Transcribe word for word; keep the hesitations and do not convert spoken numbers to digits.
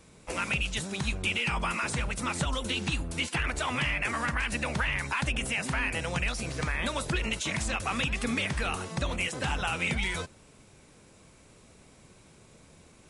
I made it just for you, did it all by myself, it's my solo debut. This time it's all mine, I'm around rhymes that don't rhyme. I think it sounds fine and no one else seems to mind. No one's splitting the checks up, I made it to Mecca. Donde está la Biblia?